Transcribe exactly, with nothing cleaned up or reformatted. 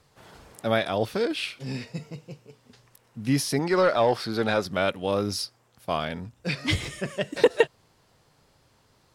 Am I elfish? The singular elf Susan has met was fine.